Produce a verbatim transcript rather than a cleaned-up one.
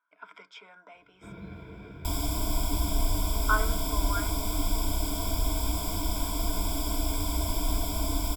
of the Churn Babies. I was born